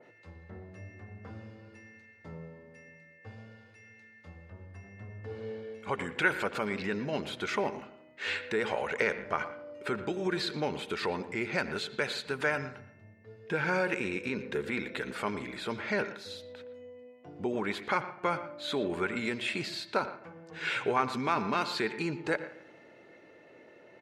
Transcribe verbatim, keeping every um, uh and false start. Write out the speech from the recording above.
Har du träffat familjen Monstersson? Det har Ebba, för Boris Monstersson är hennes bästa vän. Det här är inte vilken familj som helst. Boris pappa sover i en kista och hans mamma ser inte